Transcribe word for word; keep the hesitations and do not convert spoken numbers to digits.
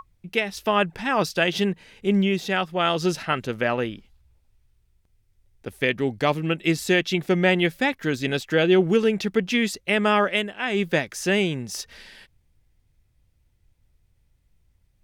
gas-fired power station in New South Wales's Hunter Valley. The federal government is searching for manufacturers in Australia willing to produce M R N A vaccines.